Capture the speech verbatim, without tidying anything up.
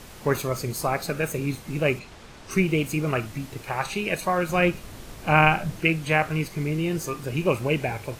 Horse Wrestling Slack said this, that he's, he, like, predates even, like, Beat Takashi as far as, like, uh, big Japanese comedians. So, so he goes way back. Like,